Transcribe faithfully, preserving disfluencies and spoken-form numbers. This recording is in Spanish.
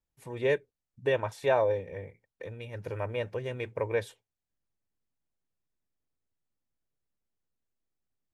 influye demasiado en, en- en mis entrenamientos y en mi progreso.